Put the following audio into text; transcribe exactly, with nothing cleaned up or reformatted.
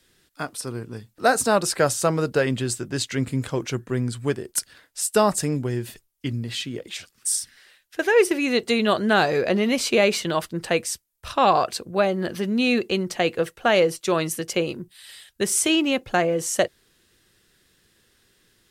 Absolutely. Let's now discuss some of the dangers that this drinking culture brings with it, starting with initiations. For those of you that do not know, an initiation often takes part when the new intake of players joins the team. The senior players set